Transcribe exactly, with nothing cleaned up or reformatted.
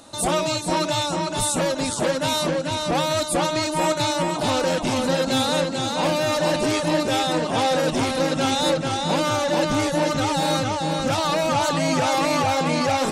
تو میمونم تو میخونم با تو میمونم آره دیوونم آره دیوونم آره دیوونم آره دیوونم یا علی یا علی یا